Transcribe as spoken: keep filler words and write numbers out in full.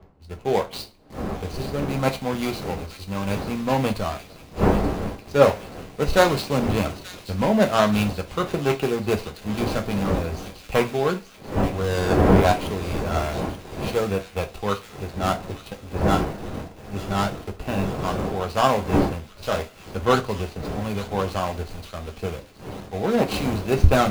is the force. This is going to be much more useful. This is known as the moment arm. So, let's start with Slim Jim. The moment arm means the perpendicular distance. We do something known as pegboards, where we actually uh, show that, that torque does not, does not does not depend on the horizontal distance, sorry, the vertical distance, only the horizontal distance from the pivot. Well, we're going to choose this down